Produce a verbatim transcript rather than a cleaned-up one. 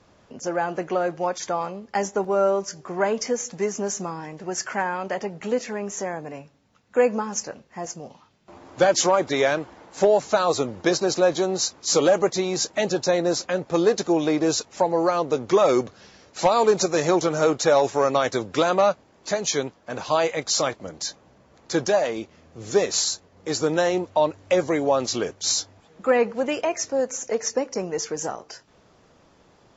Around the globe watched on as the world's greatest business mind was crowned at a glittering ceremony. Greg Marston has more. That's right, Deanne. four thousand business legends, celebrities, entertainers and political leaders from around the globe filed into the Hilton Hotel for a night of glamour, tension and high excitement. Today, this is the name on everyone's lips. Greg, were the experts expecting this result?